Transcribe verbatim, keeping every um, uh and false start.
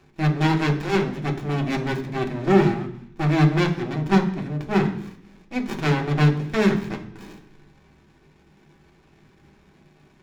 and may then turn to the Committee Investigating Lawyer for re-admitting and practice and twice, each time without the fair effect.